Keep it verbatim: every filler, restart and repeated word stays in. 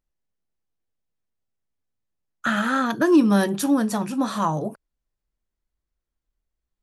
啊，那你们中文讲这么好，我